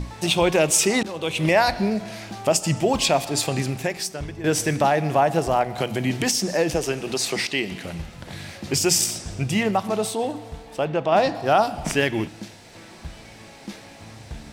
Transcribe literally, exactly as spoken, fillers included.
was ich heute erzähle und euch merken, was die Botschaft ist von diesem Text, damit ihr das den beiden weitersagen könnt, wenn die ein bisschen älter sind und das verstehen können. Ist das ein Deal? Machen wir das so? Seid ihr dabei? Ja? Sehr gut.